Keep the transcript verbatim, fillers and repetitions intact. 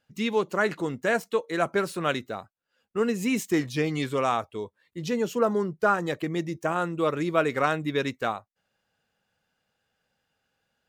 tra il contesto e la personalità. Non esiste il genio isolato, il genio sulla montagna che meditando arriva alle grandi verità.